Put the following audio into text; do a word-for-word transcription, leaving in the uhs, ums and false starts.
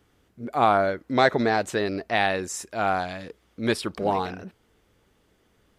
uh, Michael Madsen as uh, Mister Blonde. Oh